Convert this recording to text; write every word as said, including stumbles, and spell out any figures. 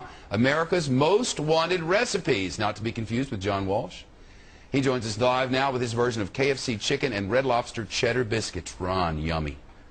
America's Most Wanted Recipes, not to be confused with John Walsh. He joins us live now with his version of K F C chicken and Red Lobster cheddar biscuits. Ron, yummy.